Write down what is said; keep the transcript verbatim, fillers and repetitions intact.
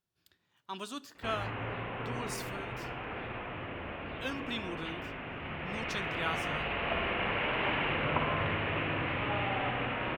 Am văzut că Duhul Sfânt, în primul rând, nu centrează